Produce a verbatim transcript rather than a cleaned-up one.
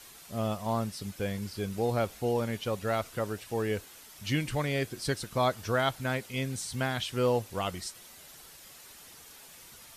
uh, on some things, and we'll have full N H L draft coverage for you. June twenty-eighth at six o'clock, draft night in Smashville. Robbie